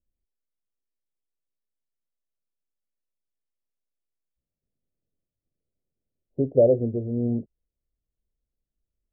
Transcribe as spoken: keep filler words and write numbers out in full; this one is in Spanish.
Sí, claro, siempre es un,